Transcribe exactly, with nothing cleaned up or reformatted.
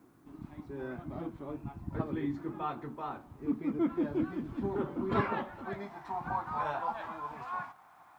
Uh, hopefully, hopefully he's good bad, good bad. He'll be the, yeah, we need to talk, we need, we need to talk more about yeah.